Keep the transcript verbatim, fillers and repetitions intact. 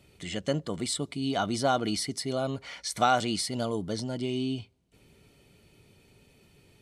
že tento vysoký a vyzáblý Sicilan s tváří synalou beznadějí